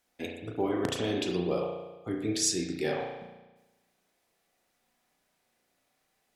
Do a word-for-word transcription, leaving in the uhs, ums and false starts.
The boy returned to the well, hoping to see the girl.